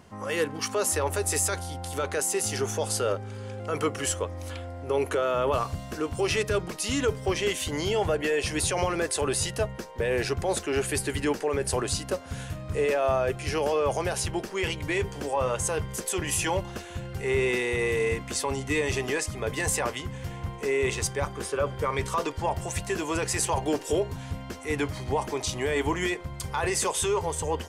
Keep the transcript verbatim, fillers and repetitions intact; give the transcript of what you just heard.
Vous voyez, elle bouge pas. C'est en fait c'est ça qui, qui va casser si je force un peu plus, quoi. Donc euh, voilà, le projet est abouti, le projet est fini. On va bien, je vais sûrement le mettre sur le site. Ben, je pense que je fais cette vidéo pour le mettre sur le site. Et, euh, et puis je re remercie beaucoup Eric B pour euh, sa petite solution et, et puis son idée ingénieuse qui m'a bien servi. Et j'espère que cela vous permettra de pouvoir profiter de vos accessoires GoPro et de pouvoir continuer à évoluer. Allez, sur ce, on se retrouve.